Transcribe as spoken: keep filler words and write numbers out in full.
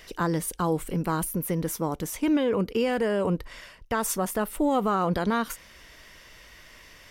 alles auf im wahrsten Sinn des Wortes. Himmel und Erde und das, was davor war und danach.